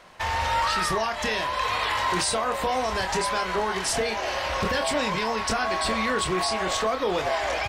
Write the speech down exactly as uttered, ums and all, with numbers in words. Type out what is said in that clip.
She's locked in. We saw her fall on that dismounted Oregon State, but that's really the only time in two years we've seen her struggle with it.